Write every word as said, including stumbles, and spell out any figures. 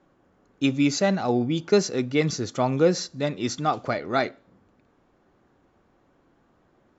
If we send our weakest against the strongest, then it's not quite right.